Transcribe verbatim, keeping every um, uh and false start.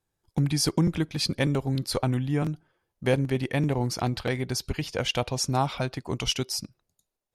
Um diese unglücklichen Änderungen zu annullieren, werden wir die Änderungsanträge des Berichterstatters nachhaltig unterstützen.